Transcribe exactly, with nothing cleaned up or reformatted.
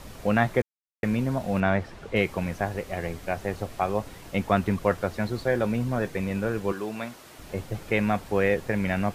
Una vez que mínimo, una vez eh, comienzas a registrarse esos pagos. En cuanto a importación sucede lo mismo, dependiendo del volumen, este esquema puede terminar no